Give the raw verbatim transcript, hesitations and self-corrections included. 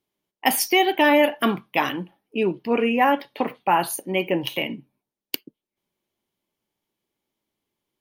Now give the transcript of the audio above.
Ystyr y gair amcan yw bwriad, pwrpas neu gynllun.